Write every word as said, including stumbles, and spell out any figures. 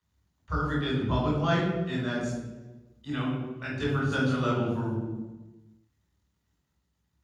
perfect in the public light, and that's, you know, a different sensor level for